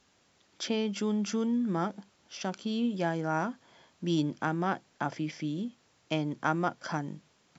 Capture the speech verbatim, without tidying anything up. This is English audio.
Chay Jung Jun Mark Shaikh Yahya Bin Ahmed Afifi and Ahmad Khan